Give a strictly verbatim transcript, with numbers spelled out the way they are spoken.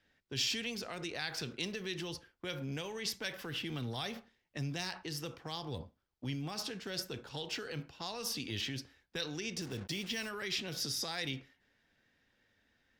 The shootings are the acts of individuals who have no respect for human life, and that is the problem. We must address the culture and policy issues that lead to the degeneration of society